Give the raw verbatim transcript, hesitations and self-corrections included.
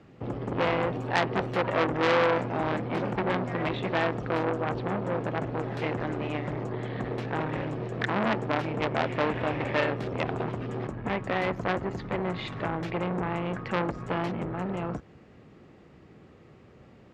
Yes, I just did a reel on Instagram, so make sure you guys go watch my reel that I posted on there. Um, I don't have one idea about those done because, yeah. Alright guys, so I just finished um, getting my toes done and my nails.